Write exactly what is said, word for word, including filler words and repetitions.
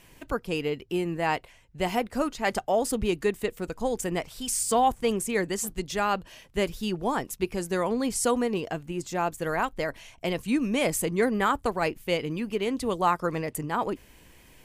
reciprocated in that the head coach had to also be a good fit for the Colts and that he saw things here. This is the job that he wants because there are only so many of these jobs that are out there. And if you miss and you're not the right fit and you get into a locker room and it's not what